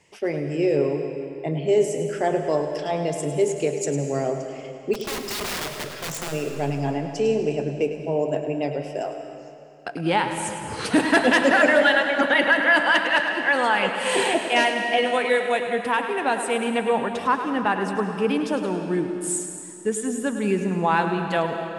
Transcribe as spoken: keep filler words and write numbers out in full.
offering you and his incredible kindness and his gifts in the world, we can't do that if we're constantly running on empty and we have a big hole that we never fill. Yes. underline, underline, underline, underline. And and what you're what you're talking about, Sandy, and everyone, what we're talking about is we're getting to the roots. This is the reason why we don't